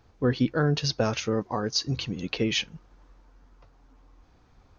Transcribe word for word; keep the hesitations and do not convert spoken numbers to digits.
where he earned his Bachelor of Arts in Communication.